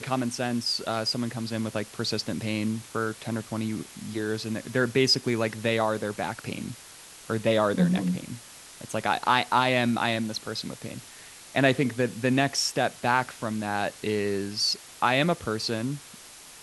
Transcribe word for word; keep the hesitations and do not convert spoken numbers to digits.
common sense, uh, someone comes in with like persistent pain for ten or twenty years, and they're basically like they are their back pain, or they are their mm-hmm. neck pain. It's like I, I, I am I am this person with pain. And I think that the next step back from that is I am a person